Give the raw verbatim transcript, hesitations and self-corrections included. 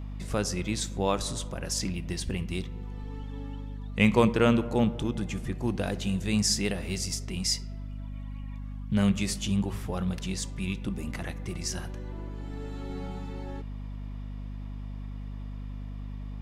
e fazer esforços para se lhe desprender, encontrando contudo dificuldade em vencer a resistência. Não distingo forma de espírito bem caracterizada.